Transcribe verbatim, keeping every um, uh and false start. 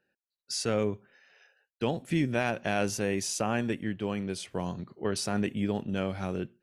So don't view that as a sign that you're doing this wrong or a sign that you don't know how to